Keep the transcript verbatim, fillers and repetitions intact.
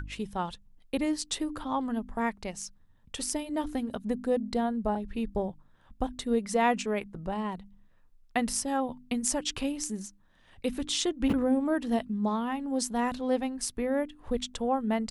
she thought. It is too common a practice, to say nothing of the good done by people, but to exaggerate the bad. And so, in such cases, if it should be rumored that mine was that living spirit which tormented